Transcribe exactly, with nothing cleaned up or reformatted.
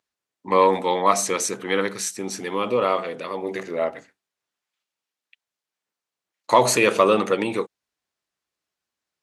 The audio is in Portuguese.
Bom, bom. Nossa, essa é a primeira vez que eu assisti no cinema, eu adorava, eu dava muita risada, cara. Qual que você ia falando pra mim que eu